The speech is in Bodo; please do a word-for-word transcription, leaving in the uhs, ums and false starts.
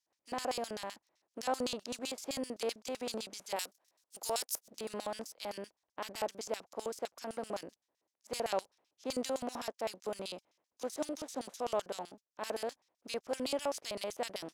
नारायणआ गावनि गिबिसिन देब-देबीनि बिजाब गड्स, डिमन्स एन्ड आदार बिजाबखौ सेबखांदोंमोन, जेराव हिन्दु महाकाब्यनि गुसुं-गुसुं सल' दं आरो बेफोरनि रावस्लायनाय जादों।